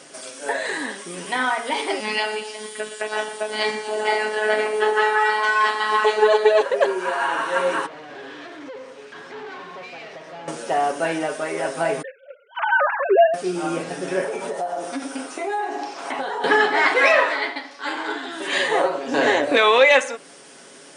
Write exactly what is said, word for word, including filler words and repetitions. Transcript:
No, baila, baila, baila. Iya. Lo voy a